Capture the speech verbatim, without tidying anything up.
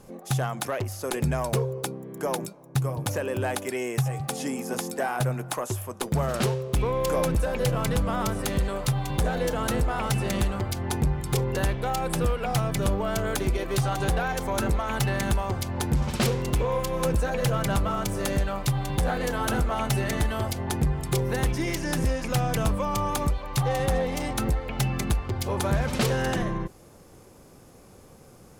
Shine bright so they know. Go, go, tell it like it is. Jesus died on the cross for the world. Go, tell it on the mountain, oh. Tell it on the mountain, oh. That God so loved the world, He gave His Son to die for the man, them, oh. Oh, tell it on the mountain, oh. Tell it on the mountain, oh. That Jesus is Lord of all, hey, over everything.